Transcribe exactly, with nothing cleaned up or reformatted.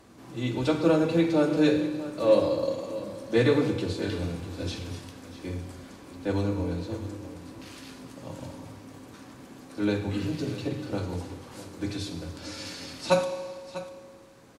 이 오작도라는 캐릭터한테 어, 매력을 느꼈어요. 저는 사실 대본을 보면서 어, 근래 보기 힘든 캐릭터라고 느꼈습니다. 사, 사,